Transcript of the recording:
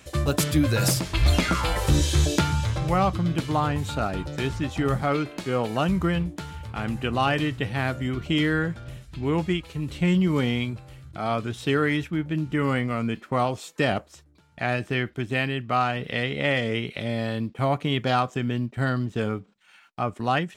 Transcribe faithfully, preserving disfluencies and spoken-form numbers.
Let's do this. Welcome to Blindside. This is your host, Bill Lundgren. I'm delighted to have you here. We'll be continuing uh, the series we've been doing on the twelve steps as they're presented by A A and talking about them in terms of, of life